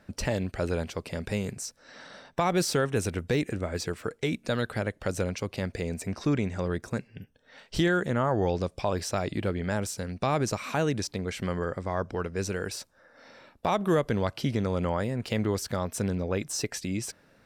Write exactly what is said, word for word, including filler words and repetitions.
ten presidential campaigns. Bob has served as a debate advisor for eight Democratic presidential campaigns, including Hillary Clinton. Here in our world of poli-sci at U W-Madison, Bob is a highly distinguished member of our Board of Visitors. Bob grew up in Waukegan, Illinois, and came to Wisconsin in the late sixties.